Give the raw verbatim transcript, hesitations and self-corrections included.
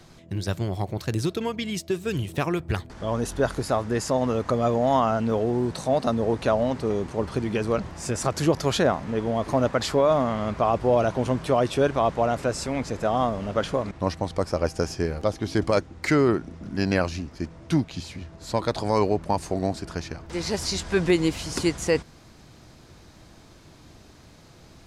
Et nous avons rencontré des automobilistes venus faire le plein. On espère que ça redescende comme avant, à un euro trente, un euro quarante pour le prix du gasoil. Ce sera toujours trop cher, mais bon, après on n'a pas le choix, hein, par rapport à la conjoncture actuelle, par rapport à l'inflation, et cetera, on n'a pas le choix. Non, je pense pas que ça reste assez, parce que c'est pas que l'énergie, c'est tout qui suit. cent quatre-vingts euros pour un fourgon, c'est très cher. Déjà, si je peux bénéficier de cette